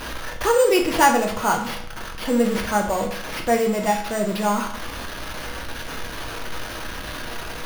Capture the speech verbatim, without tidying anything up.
Come and beat the seven of clubs, said Missus Carbolt, spreading the deck for her to draw.